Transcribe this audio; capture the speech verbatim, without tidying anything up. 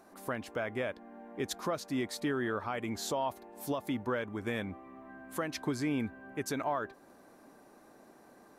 French baguette, its crusty exterior hiding soft, fluffy bread within. French cuisine, it's an art.